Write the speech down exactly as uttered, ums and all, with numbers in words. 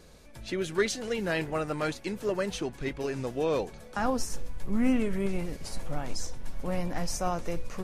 She was recently named one of the most influential people in the world. I was really, really surprised when I saw they put